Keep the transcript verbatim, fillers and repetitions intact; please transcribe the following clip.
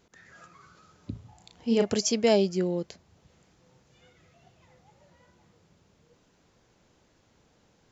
я про тебя идиот